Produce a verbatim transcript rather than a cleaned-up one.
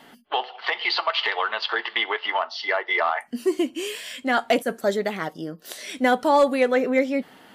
Well, thank you so much, Taylor, and it's great to be with you on C I D I. Now, it's a pleasure to have you. Now, Paul, we're like, we're here